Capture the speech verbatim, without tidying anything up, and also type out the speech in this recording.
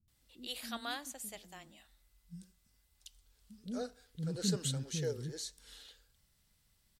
y jamás hacer daño.